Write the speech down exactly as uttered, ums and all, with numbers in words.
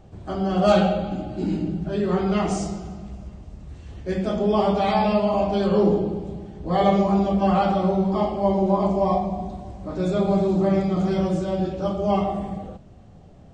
أما بعد، أيها الناس، اتقوا الله تعالى وأطيعوه، واعلموا أن طاعته أقوم وأقوى، وتزودوا فإن خير الزاد التقوى.